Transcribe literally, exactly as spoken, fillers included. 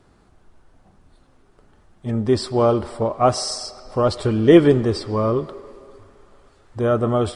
in this world for us, for us to live in this world, they are the most